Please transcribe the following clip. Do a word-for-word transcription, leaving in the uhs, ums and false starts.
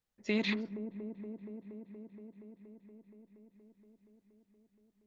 كتير.